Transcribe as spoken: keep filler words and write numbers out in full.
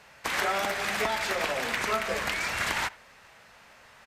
John Gacho, trumpet.